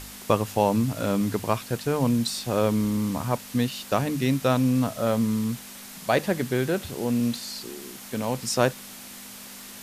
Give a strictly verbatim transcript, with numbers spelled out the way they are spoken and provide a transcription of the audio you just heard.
Reform, ähm, gebracht hätte und, ähm, habe mich dahingehend dann, ähm, weitergebildet und genau die Zeit